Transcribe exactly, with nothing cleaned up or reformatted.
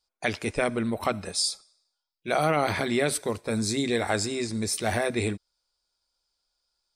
الكتاب المقدس. لأرى هل يذكر تنزيل العزيز مثل هذه